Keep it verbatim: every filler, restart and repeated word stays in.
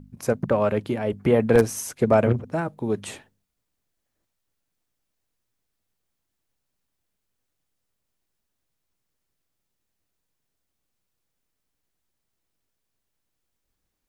Concept और है कि आईपी एड्रेस के बारे में पता है आपको कुछ?